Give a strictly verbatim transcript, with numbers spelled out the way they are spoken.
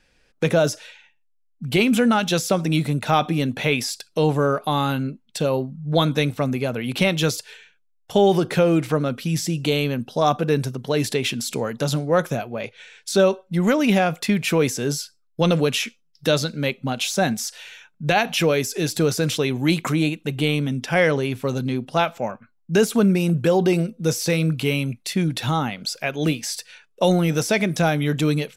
Because games are not just something you can copy and paste over on to one thing from the other. You can't just pull the code from a P C game and plop it into the PlayStation Store. It doesn't work that way. So you really have two choices, one of which doesn't make much sense. That choice is to essentially recreate the game entirely for the new platform. This would mean building the same game two times, at least. Only the second time you're doing it